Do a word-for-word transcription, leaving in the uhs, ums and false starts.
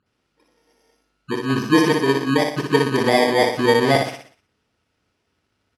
It is difficult not to think about what you have left.